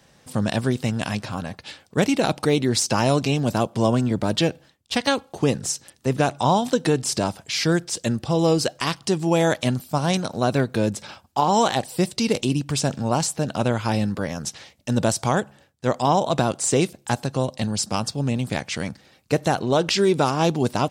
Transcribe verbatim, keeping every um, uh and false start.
From everything iconic. Ready to upgrade your style game without blowing your budget? Check out Quince. They've got all the good stuff, shirts and polos, activewear, and fine leather goods, all at fifty to eighty percent less than other high-end brands. And the best part? They're all about safe, ethical, and responsible manufacturing. Get that luxury vibe without